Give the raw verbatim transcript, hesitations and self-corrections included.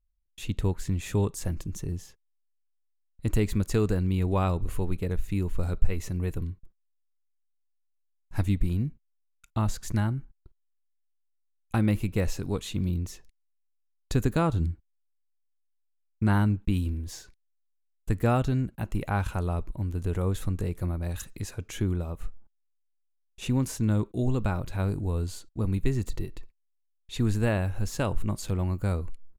She talks in short sentences. It takes Matilda and me a while before we get a feel for her pace and rhythm. "Have you been?" asks Nan. I make a guess at what she means. "To the garden." Nan beams. The garden at the Aga-lab on the De Roos van Dekamaweg is her true love. She wants to know all about how it was when we visited it. She was there herself not so long ago,